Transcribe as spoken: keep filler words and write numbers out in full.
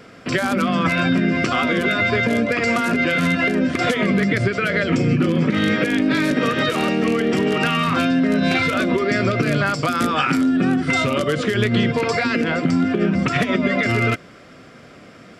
Ganó, adelante, ponte en marcha, gente que se traga el mundo, y de eso yo soy una, sacudiéndote la pava, sabes que el equipo gana, gente que se traga